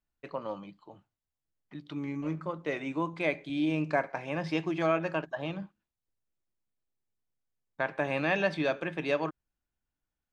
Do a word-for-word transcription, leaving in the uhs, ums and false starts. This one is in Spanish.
económico. El turismo, te digo que aquí en Cartagena, ¿sí he escuchado hablar de Cartagena? Cartagena es la ciudad preferida por